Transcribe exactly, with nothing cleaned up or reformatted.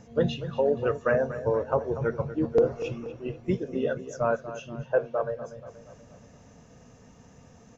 When she called her friend for help with her computer, she repeatedly emphasized that she hadn't done anything.